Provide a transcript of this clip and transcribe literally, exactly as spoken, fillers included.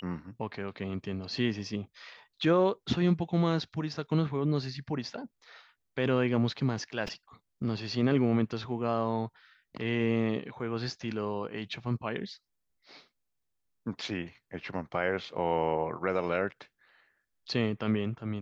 Ujú. Ok, ok, entiendo. Sí, sí, sí. Yo soy un poco más purista con los juegos, no sé si purista, pero digamos que más clásico. No sé si en algún momento has jugado eh, juegos estilo Age of Empires. Sí, Age of Empires o Red Alert. Sí, también, también.